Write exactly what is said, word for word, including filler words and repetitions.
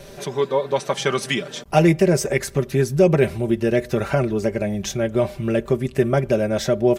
Cuchu do, dostaw się rozwijać. Ale i teraz eksport jest dobry, mówi dyrektor handlu zagranicznego Mlekowity Magdalena Szabłowska.